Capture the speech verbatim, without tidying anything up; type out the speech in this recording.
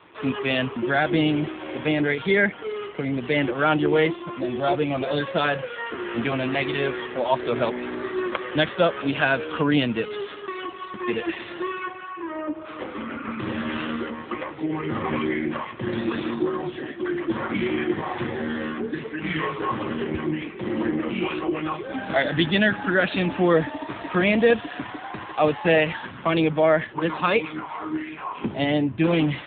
band, grabbing the band right here, putting the band around your waist, and then grabbing on the other side and doing a negative will also help. Next up, we have Korean dips. Let's get it. Alright, a beginner progression for Korean dips, I would say finding a bar this height and doing